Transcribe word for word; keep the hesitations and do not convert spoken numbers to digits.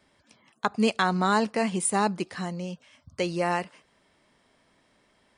اپنے اعمال کا حساب دکھانے تیار